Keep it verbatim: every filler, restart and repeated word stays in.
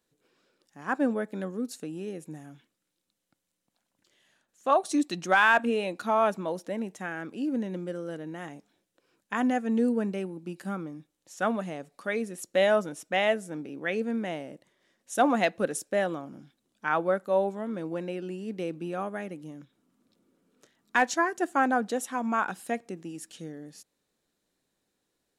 I've been working the roots for years now. Folks used to drive here in cars most any time, even in the middle of the night. I never knew when they would be coming. Some would have crazy spells and spasms and be raving mad. Someone had put a spell on them. I work over them, and when they leave, they'd be all right again. I tried to find out just how Ma affected these cures.